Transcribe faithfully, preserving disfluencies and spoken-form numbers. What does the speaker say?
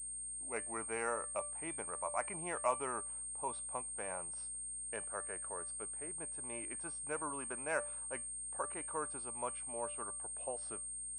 like, were there a Pavement ripoff? I can hear other post-punk bands in Parquet Courts, but Pavement to me, it's just never really been there. Like, Parquet Courts is a much more sort of propulsive